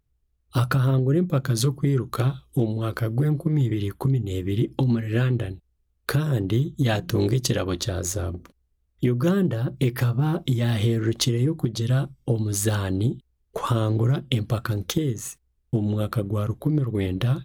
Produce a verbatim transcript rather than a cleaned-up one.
akahangura empaka z'okwiruka omu mwaka gw'enkumi ibiri ikumi n'ebiri omuri London kandi yatunga ekirabo kya zaabu. Uganda ekaba yaherukireyo kugira omuzaani kuhangura empaka nk'ezi omu mwaka gwa rukumi rwenda